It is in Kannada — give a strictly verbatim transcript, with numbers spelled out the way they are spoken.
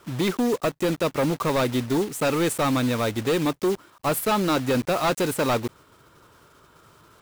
ಬಿಹು ಅತ್ಯಂತ ಪ್ರಮುಖವಾಗಿದ್ದು ಸರ್ವೇ ಸಾಮಾನ್ಯವಾಗಿದೆ ಮತ್ತು ಅಸ್ಸಾಂನಾದ್ಯಂತ ಆಚರಿಸಲಾಗುತ್ತದೆ.